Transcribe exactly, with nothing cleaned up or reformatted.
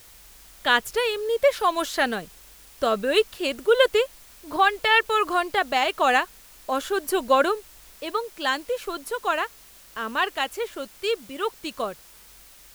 কাজটা এমনিতে সমস্যা নয়, তবে ওই ক্ষেতগুলোতে ঘন্টার পর ঘন্টা ব্যয় করা, অসহ্য গরম এবং ক্লান্তি সহ্য করা আমার কাছে সত্যিই বিরক্তিকর।